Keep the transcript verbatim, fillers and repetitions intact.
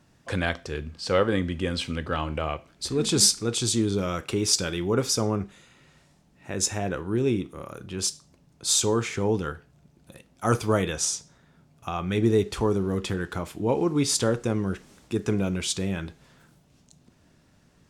connected. So everything begins from the ground up. So let's just let's just use a case study. What if someone has had a really uh, just sore shoulder, arthritis? Uh, maybe they tore the rotator cuff. What would we start them or get them to understand?